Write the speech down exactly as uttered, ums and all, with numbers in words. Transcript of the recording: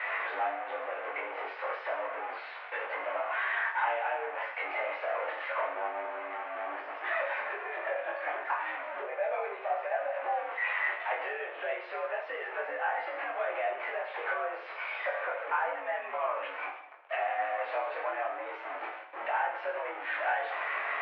Like the basis for syllables, but I, I would contest that with scones. Do you remember when you first heard it? I do, right, so this is, this is, I actually kind of want to get into this because I remember, uh, so obviously one of our mates' dads had leave, actually.